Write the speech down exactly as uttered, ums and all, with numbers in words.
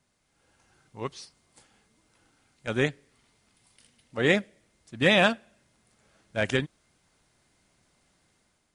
Oups. Regardez. Vous voyez? C'est bien, hein? Avec le